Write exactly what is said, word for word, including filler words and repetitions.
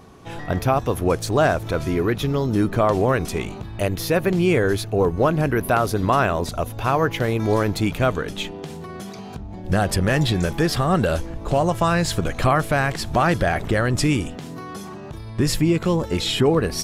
on top of what's left of the original new car warranty, and seven years or one hundred thousand miles of powertrain warranty coverage. Not to mention that this Honda qualifies for the Carfax buyback guarantee. This vehicle is sure to